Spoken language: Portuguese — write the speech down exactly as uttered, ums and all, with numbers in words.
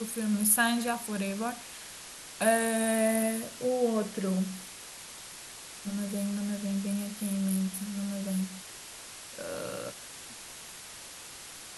o filme Strange Forever. É, o outro, não me vem, não me vem bem aqui em mente, não me vem. Uh,